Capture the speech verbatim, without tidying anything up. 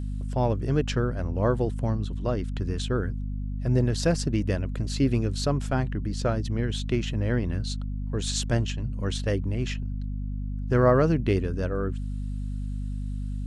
the fall of immature and larval forms of life to this earth, and the necessity then of conceiving of some factor besides mere stationariness, or suspension, or stagnation. There are other data that are